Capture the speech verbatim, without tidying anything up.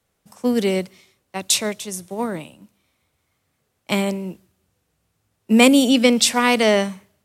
concluded that church is boring. And many even try to